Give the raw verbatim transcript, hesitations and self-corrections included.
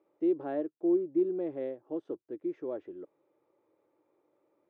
ते भायर कोई दिल में है हो सप्तकी शो आशिल्लो.